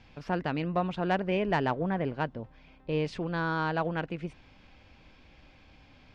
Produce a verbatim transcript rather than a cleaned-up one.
También vamos a hablar de la Laguna del Gato. Es una laguna artificial